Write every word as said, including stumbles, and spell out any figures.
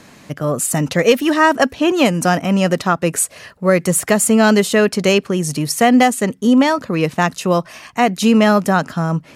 Center. If you have opinions on any of the topics we're discussing on the show today, please do send us an email, koreafactual at gmail dot com.